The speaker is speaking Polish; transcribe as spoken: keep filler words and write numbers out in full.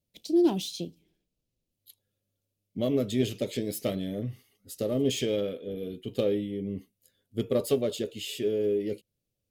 czynności. Mam nadzieję, że tak się nie stanie. Staramy się tutaj wypracować jakiś, jakiś